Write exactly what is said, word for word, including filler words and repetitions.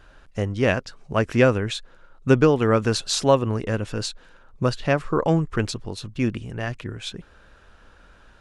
And yet, like the others, the builder of this slovenly edifice must have her own principles of beauty and accuracy.